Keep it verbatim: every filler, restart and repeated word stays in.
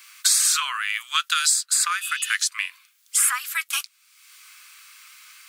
Sorry, what does ciphertext mean? Ciphertext...